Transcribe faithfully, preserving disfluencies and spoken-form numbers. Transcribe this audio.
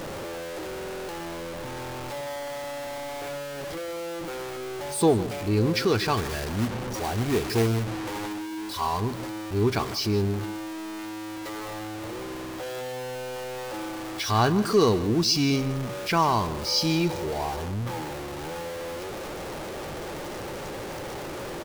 送灵澈上人还月中，唐·刘长卿。禅客无心杖西还，